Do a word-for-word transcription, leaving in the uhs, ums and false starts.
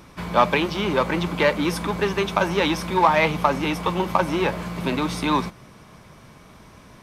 Eu aprendi, eu aprendi, porque é isso que o presidente fazia, isso que o A R fazia, isso que todo mundo fazia, defender os seus.